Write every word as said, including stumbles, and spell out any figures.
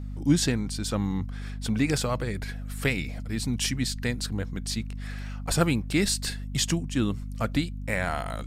udsendelse, som, som ligger så op af et fag, og det er sådan typisk dansk matematik. Og så har vi en gæst i studiet, og det er